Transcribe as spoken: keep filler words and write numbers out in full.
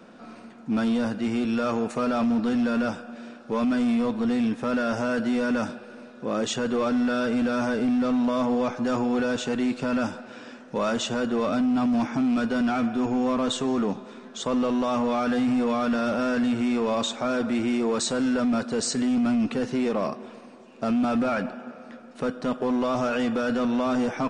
من يهده الله فلا مضل له ومن يضلل فلا هادي له، وأشهد أن لا إله إلا الله وحده لا شريك له، وأشهد أن محمدًا عبده ورسوله صلى الله عليه وعلى آله وأصحابه وسلم تسليمًا كثيرا. أما بعد، فاتقوا الله عباد الله حق